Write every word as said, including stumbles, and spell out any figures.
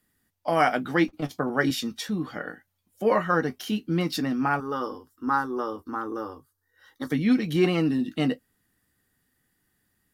are a great inspiration to her, for her to keep mentioning my love, my love, my love. And for you to get into, into